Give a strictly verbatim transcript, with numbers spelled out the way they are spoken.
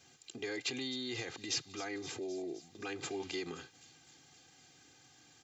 they actually have this blindfold blindfold game ah.